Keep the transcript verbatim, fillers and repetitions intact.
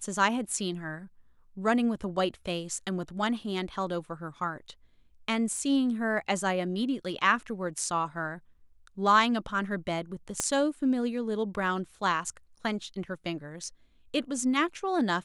as I had seen her, running with a white face and with one hand held over her heart, and seeing her, as I immediately afterwards saw her, lying upon her bed with the so familiar little brown flask clenched in her fingers, it was natural enough